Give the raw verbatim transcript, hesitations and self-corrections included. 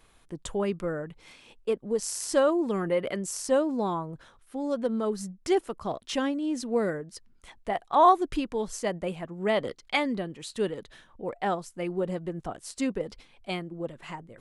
the toy bird. It was so learned and so long, full of the most difficult Chinese words, that all the people said they had read it and understood it, or else they would have been thought stupid and would have had their